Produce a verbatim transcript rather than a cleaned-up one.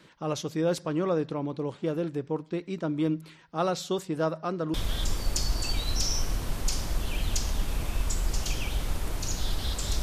a la Sociedad Española de Traumatología del Deporte y también a la Sociedad Andaluza.